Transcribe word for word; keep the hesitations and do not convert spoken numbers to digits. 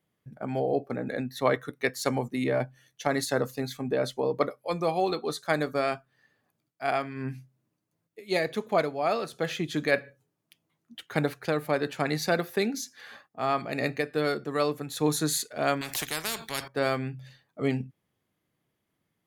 uh, more open, and, and so I could get some of the uh, Chinese side of things from there as well. But on the whole, it was kind of a, um, yeah, it took quite a while, especially to get to kind of clarify the Chinese side of things, um, and and get the the relevant sources um, together. But um, I mean,